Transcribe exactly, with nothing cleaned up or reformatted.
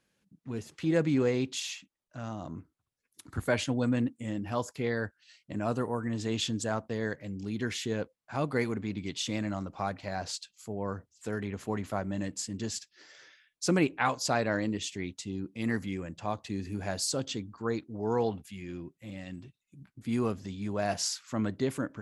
with P W H, um, Professional Women in Healthcare, and other organizations out there and leadership, how great would it be to get Shannon on the podcast for thirty to forty-five minutes and just somebody outside our industry to interview and talk to, who has such a great worldview and view of the U S from a different